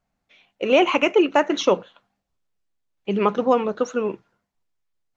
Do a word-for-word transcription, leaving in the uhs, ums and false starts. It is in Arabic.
اللي هي الحاجات اللي بتاعت الشغل، المطلوب هو المطلوب في الم...